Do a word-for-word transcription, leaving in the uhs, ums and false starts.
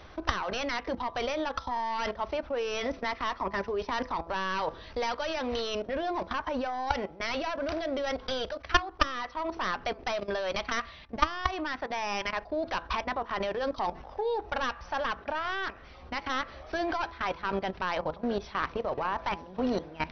เต๋าเนี่ยนะคือพอไปเล่นละคร Coffee Prince นะคะของทาง True Vision ของเราแล้วก็ยังมีเรื่องของภาพยนตร์นะยอดมนุษย์เงินเดือนอีกก็เข้าตาช่องสามเต็มๆเลยนะคะได้มาแสดงนะคะคู่กับแพทณปภาในเรื่องของคู่ปรับสลับร่างนะคะซึ่งก็ถ่ายทำกันไปโอ้โหต้องมีฉากที่แบบว่าแต่งผู้หญิงไง